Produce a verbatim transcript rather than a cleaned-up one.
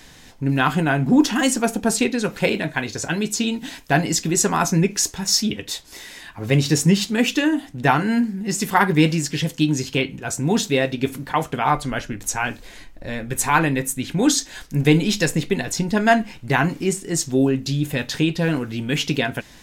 und im Nachhinein gut heiße, was da passiert ist, okay, dann kann ich das an mich ziehen, dann ist gewissermaßen nichts passiert. Aber wenn ich das nicht möchte, dann ist die Frage, wer dieses Geschäft gegen sich gelten lassen muss, wer die gekaufte Ware zum Beispiel bezahlt, äh, bezahlen letztlich muss. Und wenn ich das nicht bin als Hintermann, dann ist es wohl die Vertreterin oder die möchte gern